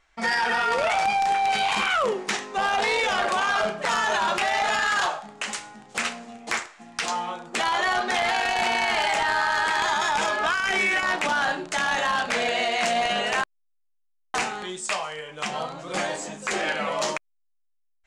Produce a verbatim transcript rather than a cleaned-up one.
María, Guantanamera. Guantanamera. María, Guantanamera. Y soy un hombre sincero.